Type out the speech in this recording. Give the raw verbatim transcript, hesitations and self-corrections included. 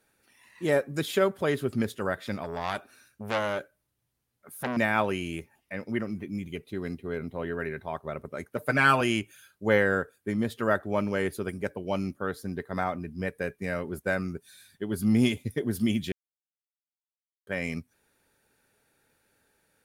Yeah, the show plays with misdirection a lot. The finale, and we don't need to get too into it until you're ready to talk about it, but like the finale where they misdirect one way so they can get the one person to come out and admit that, you know, it was them, it was me, it was me, Jim Payne.